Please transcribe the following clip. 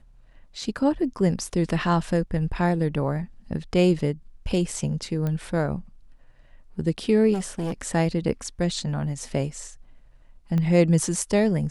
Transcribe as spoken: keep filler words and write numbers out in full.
She caught a glimpse through the half-open parlour door of David pacing to and fro, with a curiously excited expression on his face, and heard Missus Sterling